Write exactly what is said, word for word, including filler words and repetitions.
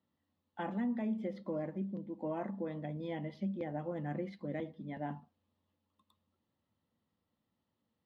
Harlangaitzezko erdi-puntuko arkuen gainean esekia dagoen harrizko eraikina da.